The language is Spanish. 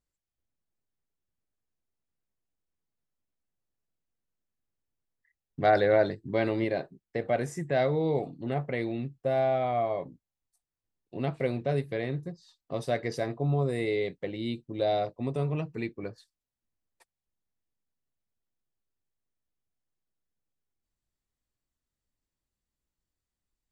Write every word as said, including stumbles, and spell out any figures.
Vale, vale. Bueno, mira, ¿te parece si te hago una pregunta, unas preguntas diferentes? O sea, que sean como de películas. ¿Cómo te van con las películas?